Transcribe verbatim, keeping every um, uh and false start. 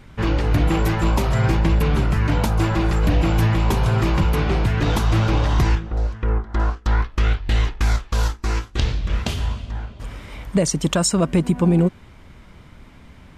deset je časova, pet i po minuta.